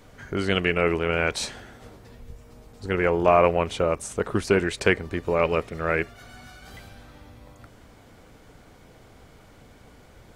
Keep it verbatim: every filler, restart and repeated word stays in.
This is going to be an ugly match. There's going to be a lot of one-shots. The Crusaders taking people out left and right.